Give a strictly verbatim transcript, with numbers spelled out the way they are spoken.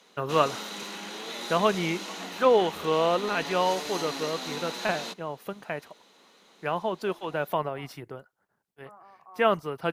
等饿了。然后你肉和辣椒或者和别的菜要分开炒，然后最后再放到一起炖。对，这样子它